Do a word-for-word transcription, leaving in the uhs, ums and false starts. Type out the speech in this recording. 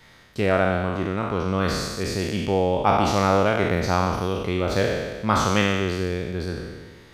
que ahora en Girona pues no es ese equipo apisonadora que pensábamos todos que iba a ser, más o menos desde, desde